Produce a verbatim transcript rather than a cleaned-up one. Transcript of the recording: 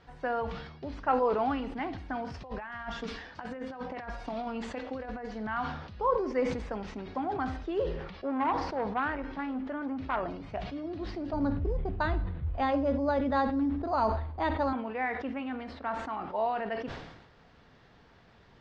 São os calorões, né, que são os fogachos, às vezes alterações, secura vaginal, todos esses são sintomas que o nosso ovário está entrando em falência. E um dos sintomas principais é a irregularidade menstrual. É aquela mulher que vem a menstruação agora, daqui